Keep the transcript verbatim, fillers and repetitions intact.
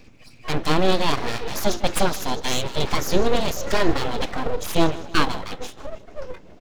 Antonio Guerra es sospechoso e implicación en el escándalo de corrupción Odebrecht.